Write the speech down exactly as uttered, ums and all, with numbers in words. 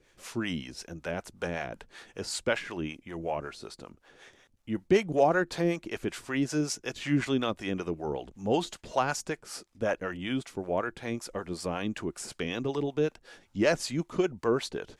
freeze, and that's bad, especially your water system. Your big water tank, if it freezes, it's usually not the end of the world. Most plastics that are used for water tanks are designed to expand a little bit. Yes, you could burst it,